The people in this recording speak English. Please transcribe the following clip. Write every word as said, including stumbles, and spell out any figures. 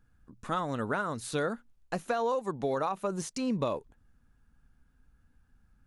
Prowling around, sir. I fell overboard off of the steamboat.